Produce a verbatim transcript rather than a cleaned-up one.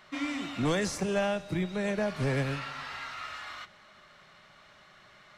No es la primera vez